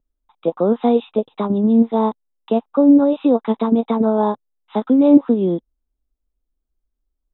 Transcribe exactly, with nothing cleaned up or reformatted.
って交際してきたににんが、結婚の意思を固めたのは、昨年冬。